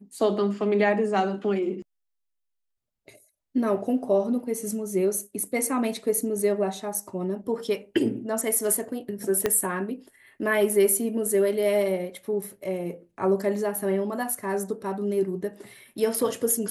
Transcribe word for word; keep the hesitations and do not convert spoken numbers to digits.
sou tão familiarizada com eles. Não, concordo com esses museus, especialmente com esse Museu La Chascona, porque não sei se você, conhe- se você sabe, mas esse museu, ele é, tipo, é, a localização é em uma das casas do Pablo Neruda, e eu sou, tipo assim,